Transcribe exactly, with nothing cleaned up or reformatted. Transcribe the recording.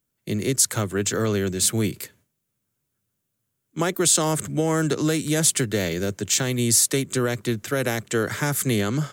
in its coverage earlier this week. Microsoft warned late yesterday that the Chinese state-directed threat actor Hafnium